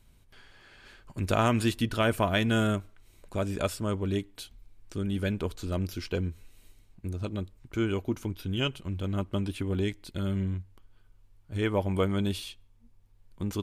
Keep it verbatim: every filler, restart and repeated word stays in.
Und da haben sich die drei Vereine quasi das erste Mal überlegt, so ein Event auch zusammenzustemmen. Und das hat natürlich auch gut funktioniert. Und dann hat man sich überlegt, ähm, hey, warum wollen wir nicht unsere